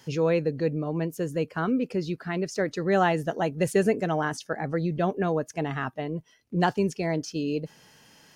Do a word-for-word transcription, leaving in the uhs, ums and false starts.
enjoy the good moments as they come, because you kind of start to realize that like, this isn't going to last forever. You don't know what's going to happen. Nothing's guaranteed.